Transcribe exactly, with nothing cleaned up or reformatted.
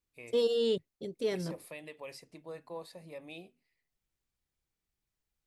eh, Sí, que se entiendo. ofende por ese tipo de cosas y a mí